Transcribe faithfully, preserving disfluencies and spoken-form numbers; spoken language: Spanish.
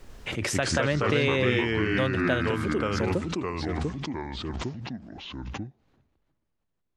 exactamente, exactamente dónde está nuestro futuro, ¿cierto? ¿cierto? ¿cierto?